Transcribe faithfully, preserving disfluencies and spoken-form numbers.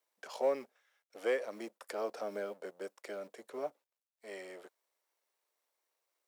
ביטחון, ועמית קראוטהמר בבית קרן תקווה.